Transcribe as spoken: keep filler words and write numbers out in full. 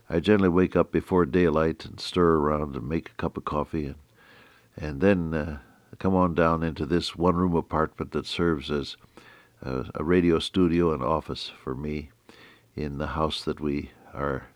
I generally wake up before daylight and stir around and make a cup of coffee, and, and then uh, come on down into this one-room apartment that serves as a, a radio studio and office for me in the house that we are